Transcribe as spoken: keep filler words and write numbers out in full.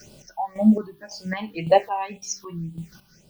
en nombre de personnel et d'appareils disponibles.